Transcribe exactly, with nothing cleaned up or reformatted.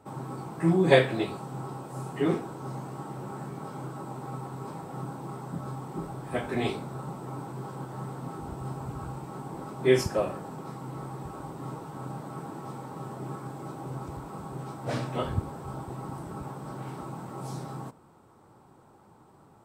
two happening, two happening is called time.